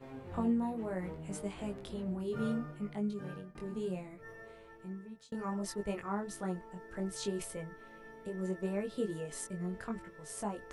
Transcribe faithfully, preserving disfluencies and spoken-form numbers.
On my word, as the head came waving and undulating through the air, and reaching almost within arm's length of Prince Jason, it was a very hideous and uncomfortable sight.